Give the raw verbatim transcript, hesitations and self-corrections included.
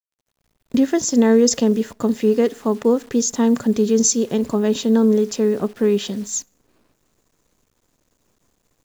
Different scenarios can be configured for both peacetime contingency and conventional military operations.